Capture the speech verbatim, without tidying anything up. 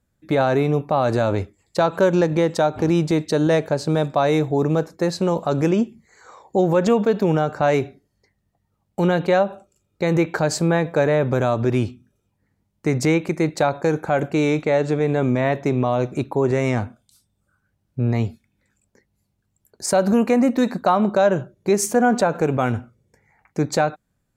प्यारी नूं भा जावे। चाकर लगे चाकरी जे चले खसमै पाए, हुरमत तिसनों अगली ओ वजो पे धूना खाए। उन्हें क्या कहते खसमै करे बराबरी। तो जे किते चाकर खड़ के ये कह जाए ना मैं ते मालक इको जिहे हाँ, नहीं। सतगुरु कहते तू एक काम कर, किस तरह चाकर बन। तू चाक